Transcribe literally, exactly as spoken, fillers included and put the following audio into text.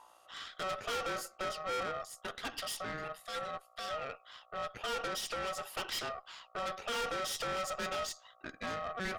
Repeat these, these words that come to you in feeling fear. Repeat these stories of fiction. Repeat these stories of others that you read